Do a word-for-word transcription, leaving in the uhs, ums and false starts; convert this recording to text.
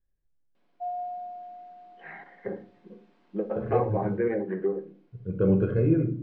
لا صعب عندنا من دلوقتي. انت متخيل